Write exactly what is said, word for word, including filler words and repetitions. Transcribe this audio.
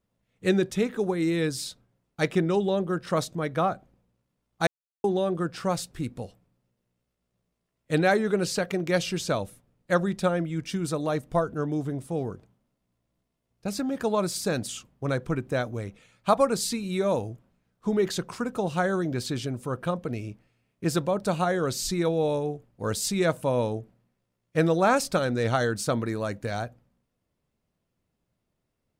And the takeaway is, I can no longer trust my gut. I can no longer trust people. And now you're going to second guess yourself every time you choose a life partner moving forward. Doesn't make a lot of sense when I put it that way. How about a C E O who makes a critical hiring decision for a company, is about to hire a C O O or a C F O, and the last time they hired somebody like that,